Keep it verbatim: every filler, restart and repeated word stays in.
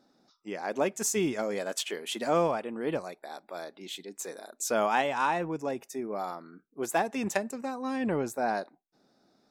Yeah, I'd like to see. Oh, yeah, that's true. She. Oh, I didn't read it like that, but she did say that. So I, I would like to. Um, was that the intent of that line, or was that?